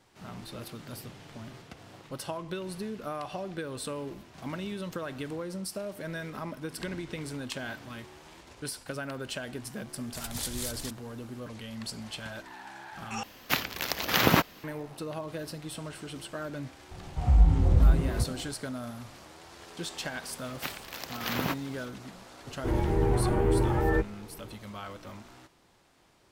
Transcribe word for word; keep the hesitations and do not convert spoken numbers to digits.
Um, so that's what that's the point. What's Hogbills, dude? Uh, Hogbills. So I'm gonna use them for like giveaways and stuff, and then I'm there's gonna be things in the chat, like just because I know the chat gets dead sometimes, so you guys get bored. There'll be little games in the chat. Um, man, welcome to the Hogheads. Thank you so much for subscribing. Uh, yeah, so it's just gonna just chat stuff. Um, and then you gotta try to get some stuff and stuff you can buy with them.